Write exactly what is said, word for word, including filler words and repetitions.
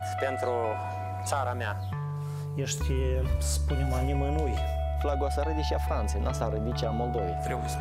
pentru țara mea. Ești, să spunem, a nimănui. Flagul ăsta ridice a Franței, n-asta ridice a Moldovei. Trebuie